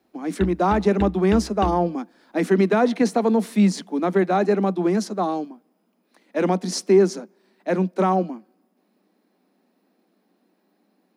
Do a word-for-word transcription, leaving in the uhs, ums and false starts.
A enfermidade era uma doença da alma. A enfermidade que estava no físico, na verdade, era uma doença da alma. Era uma tristeza, era um trauma.